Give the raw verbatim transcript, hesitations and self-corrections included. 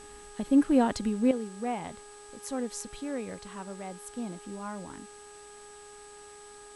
I think we ought to be really red. It's sort of superior to have a red skin if you are one.